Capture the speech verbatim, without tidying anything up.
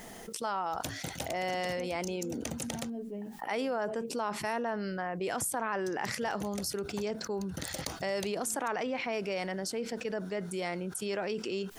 تطلع آه يعني عاملة ازاي؟ ايوه تطلع فعلا بيأثر على اخلاقهم سلوكياتهم، آه بيأثر على اي حاجة. يعني انا شايفة كده بجد. يعني انتي رأيك ايه؟